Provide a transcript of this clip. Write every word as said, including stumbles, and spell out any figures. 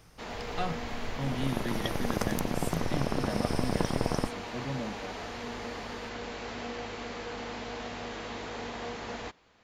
Ah, combien je regrettais de s'être si imprudemment engagé par ce photomonteur.